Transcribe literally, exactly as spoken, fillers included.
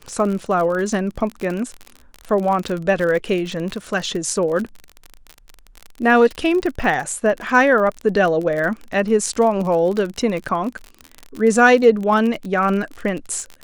sunflowers and pumpkins, for want of better occasion to flesh his sword. Now it came to pass that higher up the Delaware, at his stronghold of Tinnekonk, resided one Jan Printz,